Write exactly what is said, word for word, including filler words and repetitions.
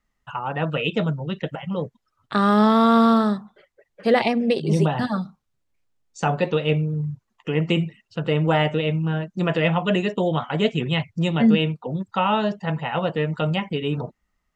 họ đã vẽ cho mình một cái kịch bản luôn. À, thế là em bị Nhưng dính à? mà xong cái tụi em tụi em tin, xong tụi em qua tụi em ờ, nhưng mà tụi em không có đi cái tour mà họ giới thiệu nha, nhưng mà tụi Ừ. em cũng có tham khảo và tụi em cân nhắc thì đi một